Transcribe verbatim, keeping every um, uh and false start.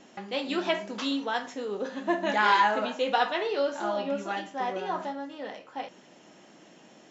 then you have to be one too to be safe but apparently you also you also eat lah I think your family like quite